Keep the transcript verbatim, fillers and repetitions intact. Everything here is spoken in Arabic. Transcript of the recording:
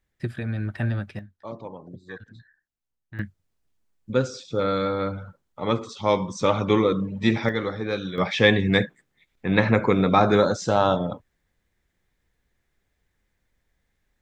تفرق من مكان لمكان. اه طبعا بالظبط. مم. بس ف عملت اصحاب بصراحه، دول دي الحاجه الوحيده اللي وحشاني هناك، ان احنا كنا بعد بقى الساعه